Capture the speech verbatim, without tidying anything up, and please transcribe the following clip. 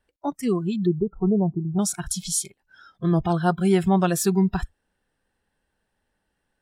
en théorie, de détrôner l'intelligence artificielle. On en parlera brièvement dans la seconde partie.